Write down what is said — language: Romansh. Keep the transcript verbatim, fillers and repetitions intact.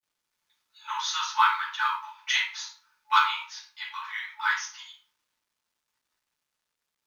Nussas vain mangià buca chips, panins e bevü ice tea.